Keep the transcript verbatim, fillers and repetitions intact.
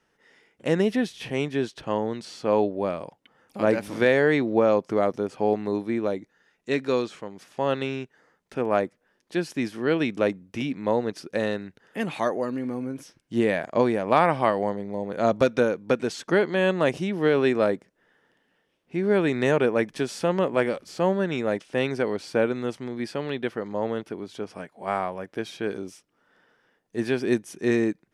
And it just changes tone so well. Oh, like, definitely. Very well throughout this whole movie. Like, it goes from funny to, like, just these really, like, deep moments. And and heartwarming moments. Yeah. Oh, yeah. A lot of heartwarming moments. Uh, but the but the script, man, like, he really, like, he really nailed it. Like, just some, like, uh, so many, like, things that were said in this movie. So many different moments. It was just like, wow. Like, this shit is, it just, it's, it,